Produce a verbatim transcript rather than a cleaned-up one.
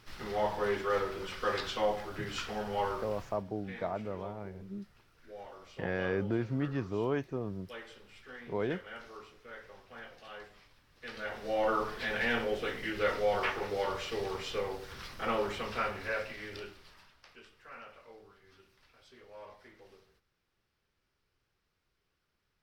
and walkways rather than spreading salt to reduce stormwater. Aquela essa bugada lá. É, dois mil e dezoito. Oi? In that water and animals that use that water for water source. So I know there's sometimes you have to use it. Just try not to overuse it. I see a lot of people that